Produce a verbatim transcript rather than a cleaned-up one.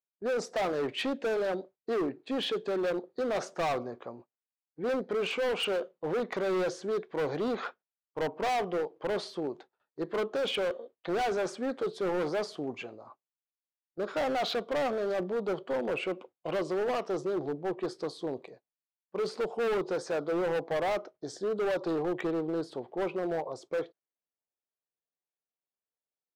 Він стане і вчителем, і утішителем, і наставником. Він, прийшовши, викриє світ про гріх, про правду, про суд і про те, що князя світу цього засуджено. Нехай наше прагнення буде в тому, щоб розвивати з ним глибокі стосунки, прислуховуватися до його порад і слідувати його керівництву в кожному аспекті